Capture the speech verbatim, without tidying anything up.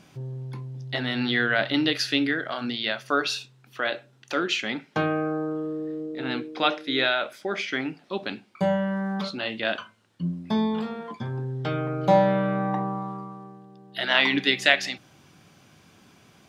and then your uh, index finger on the uh, first fret, third string, and then pluck the uh, fourth string open. So now you got, and now you're going to do the exact same.